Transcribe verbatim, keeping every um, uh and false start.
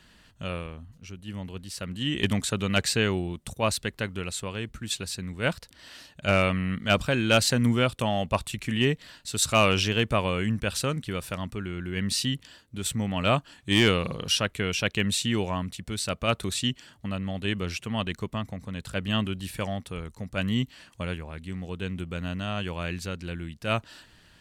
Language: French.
euh, jeudi, vendredi, samedi. Et donc, ça donne accès aux trois spectacles de la soirée, plus la scène ouverte. Euh, mais après, la scène ouverte en particulier, ce sera géré par une personne qui va faire un peu le, le M C de ce moment-là. Et euh, chaque, chaque M C aura un petit peu sa patte aussi. On a demandé bah, justement à des copains qu'on connaît très bien de différentes euh, compagnies. Voilà, il y aura Guillaume Roden de Banana, il y aura Elsa de la Loïta.